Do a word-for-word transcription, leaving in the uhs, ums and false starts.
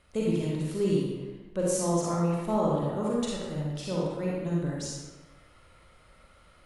They began to flee, but Saul's army followed and overtook them and killed great numbers.